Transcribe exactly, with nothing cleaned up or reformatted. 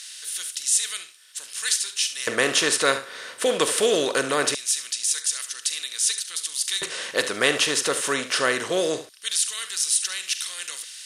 fifty-seven from Prestwich near Manchester formed the Fall in nineteen seventy-six after attending a Sex Pistols gig at the Manchester Free Trade Hall, who described as a strange kind of